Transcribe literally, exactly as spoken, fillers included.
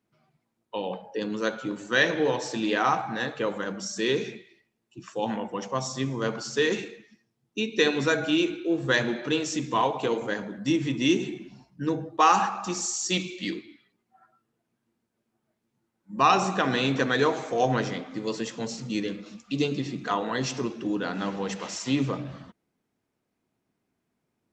Ó, temos aqui o verbo auxiliar, né, que é o verbo ser, que forma a voz passiva, o verbo ser. E temos aqui o verbo principal, que é o verbo dividir, no particípio. Basicamente, a melhor forma, gente, de vocês conseguirem identificar uma estrutura na voz passiva